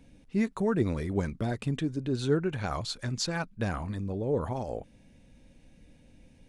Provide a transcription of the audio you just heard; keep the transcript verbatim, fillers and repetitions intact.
He accordingly went back into the deserted house and sat down in the lower hall.